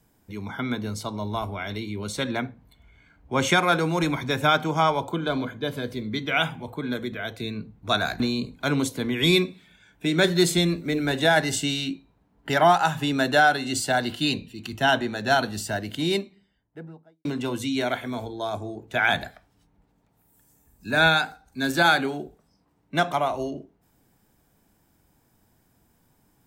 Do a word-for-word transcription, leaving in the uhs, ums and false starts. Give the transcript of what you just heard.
محمد صلى الله عليه وسلم. وشر الأمور محدثاتها وكل محدثة بدعة وكل بدعة ضلالة. المستمعين في مجلس من مجالس قراءة في مدارج السالكين، في كتاب مدارج السالكين لابن القيم الجوزية رحمه الله تعالى. لا نزال نقرأ